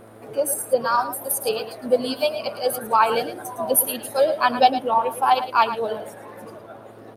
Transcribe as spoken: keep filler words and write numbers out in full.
Kiss denounced the state, believing it is violent, deceitful, and when glorified, idolatrous.